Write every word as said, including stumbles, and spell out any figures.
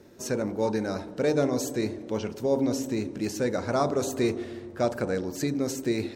Sedam godina predanosti, požrtvovnosti, prije svega hrabrosti, katkada i lucidnosti,